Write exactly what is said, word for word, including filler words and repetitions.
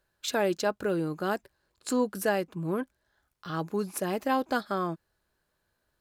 शाळेच्या प्रयोगांत चूक जायत म्हूण आबूज जायत रावतां हांव.